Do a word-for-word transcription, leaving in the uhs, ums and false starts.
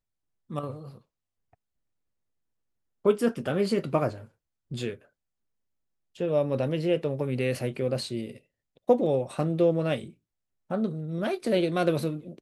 まあ、こいつだってダメージレートバカじゃん。じゅう。じゅうはもうダメージレートも込みで最強だし、ほぼ反動もない。反動ないっちゃないけど、まあでもそう、